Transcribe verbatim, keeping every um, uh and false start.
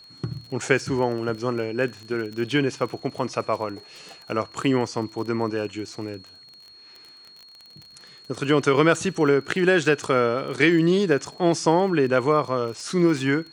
On le fait souvent, on a besoin de l'aide de, de Dieu, n'est-ce pas, pour comprendre sa parole. Alors prions ensemble pour demander à Dieu son aide. Notre Dieu, on te remercie pour le privilège d'être réunis, d'être ensemble et d'avoir sous nos yeux